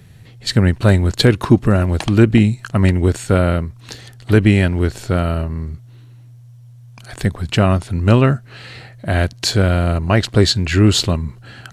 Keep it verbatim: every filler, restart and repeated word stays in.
He's going to be playing with Ted Cooper and with Libby. I mean, with um, Libby and with, um, I think, with Jonathan Miller at uh, Mike's Place in Jerusalem